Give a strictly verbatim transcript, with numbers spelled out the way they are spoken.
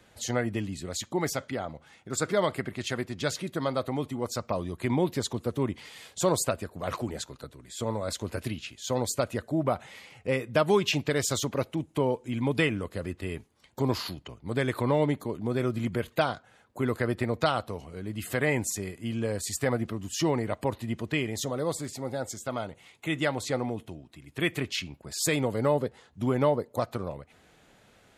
dell'isola. Siccome sappiamo, e lo sappiamo anche perché ci avete già scritto e mandato molti WhatsApp audio, che molti ascoltatori sono stati a Cuba, alcuni ascoltatori, sono ascoltatrici, sono stati a Cuba, eh, da voi ci interessa soprattutto il modello che avete conosciuto, il modello economico, il modello di libertà, quello che avete notato, le differenze, il sistema di produzione, i rapporti di potere, insomma le vostre testimonianze stamane crediamo siano molto utili. tre tre cinque sei nove nove due nove quattro nove